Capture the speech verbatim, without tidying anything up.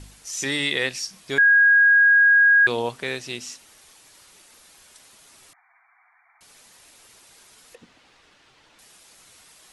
Sí, es. Yo digo, ¿vos qué decís?